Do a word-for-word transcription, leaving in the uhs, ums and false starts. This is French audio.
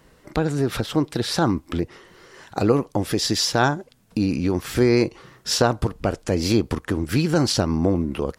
de façon très simple. Alors on faisait ça et on fait ça pour partager, pour qu'on vive dans un monde